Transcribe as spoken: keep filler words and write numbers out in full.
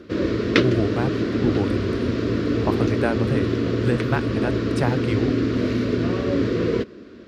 Google Maps, Google thì hoặc là người ta có thể lên mạng người ta tra cứu